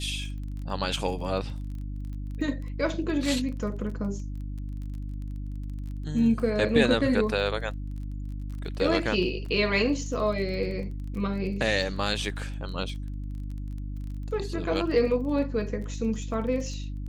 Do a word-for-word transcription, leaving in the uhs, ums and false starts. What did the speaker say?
Há mais roubado. Eu acho que nunca joguei de Victor, por acaso. Hum, nunca, é pena, nunca porque até é bacana. Porque até Ele é bacana. Aqui, é ranged ou é mais... É, é mágico, é mágico. Pois, por acaso, é uma boa, que eu até costumo gostar desses.